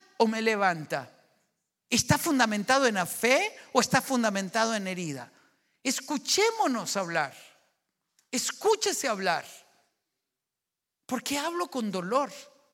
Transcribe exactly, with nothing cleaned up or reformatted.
o me levanta? ¿Está fundamentado en la fe o está fundamentado en herida? Escuchémonos hablar. Escúchese hablar. Porque hablo con dolor.